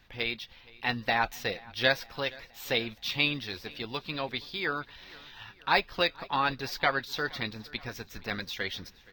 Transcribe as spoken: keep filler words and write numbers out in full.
page, and that's it. Just click Save Changes. If you're looking over here, I click on Discovered Search Engines because it's a demonstration.